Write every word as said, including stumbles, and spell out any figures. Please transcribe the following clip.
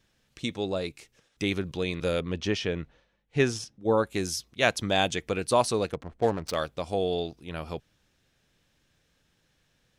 people like David Blaine, the magician, his work is, yeah, it's magic, but it's also like a performance art. The whole, you know, he'll